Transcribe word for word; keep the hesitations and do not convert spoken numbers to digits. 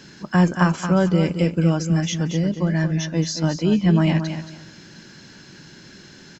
از افراد ابراز نشده با روش‌های ساده‌ای حمایت کرد.